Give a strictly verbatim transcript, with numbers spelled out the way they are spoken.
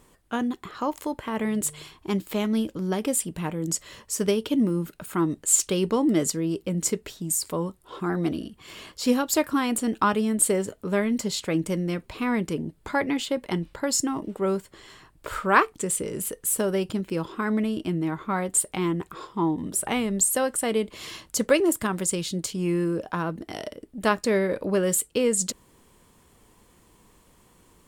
unhelpful patterns and family legacy patterns so they can move from stable misery into peaceful harmony. She helps her clients and audiences learn to strengthen their parenting, partnership, and personal growth practices so they can feel harmony in their hearts and homes. I am so excited to bring this conversation to you. Um, Doctor Willis is